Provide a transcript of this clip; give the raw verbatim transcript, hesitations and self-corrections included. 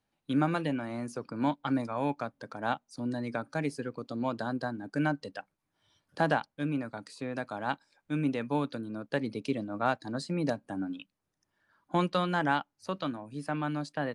今までの遠足も雨が多かったから、そんなにがっかりすることもだんだんなくなってた。ただ、海の学習だから、海でボートに乗ったりできるのが楽しみだったのに。本当なら、外のお日様の下で